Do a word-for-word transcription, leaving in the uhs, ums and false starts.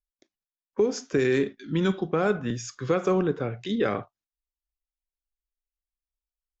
Poste min okupadis kvazaŭ letargia.